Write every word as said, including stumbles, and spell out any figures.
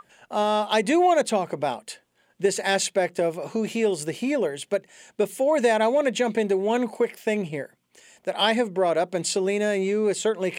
Uh, I do want to talk about this aspect of who heals the healers. But before that, I want to jump into one quick thing here that I have brought up, and Selena, you certainly